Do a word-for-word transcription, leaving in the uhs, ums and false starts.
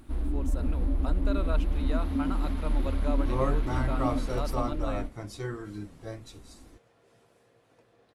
force ಅನ್ನು ಅಂತಾರಾಷ್ಟ್ರೀಯ ಹಣ ಅಕ್ರಮ ವರ್ಗಾವಣೆ ವಿರೋಧಿ ಕಾನೂನುಗಳ ಸಮನ್ವಯ